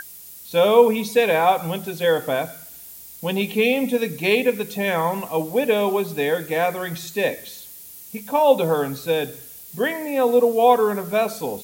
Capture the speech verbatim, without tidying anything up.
So he set out and went to Zarephath. When he came to the gate of the town, a widow was there gathering sticks. He called to her and said, "Bring me a little water in a vessel,